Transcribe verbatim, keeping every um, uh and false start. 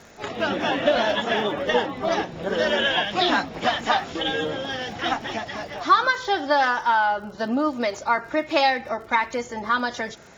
How much of the uh, the movements are prepared or practiced, and how much are